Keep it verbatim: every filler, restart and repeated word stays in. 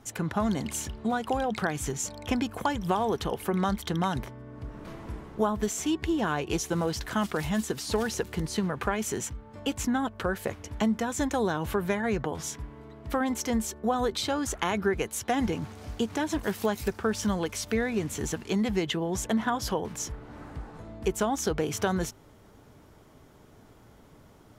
Components, like oil prices, can be quite volatile from month to month. While the C P I is the most comprehensive source of consumer prices, it's not perfect and doesn't allow for variables. For instance, while it shows aggregate spending, it doesn't reflect the personal experiences of individuals and households. It's also based on the